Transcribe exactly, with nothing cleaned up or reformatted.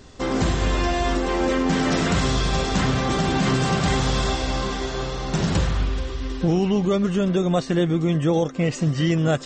Уулуу көмүр жөнүндөгү маселе бүгүн жогорку кеңештин жыйынына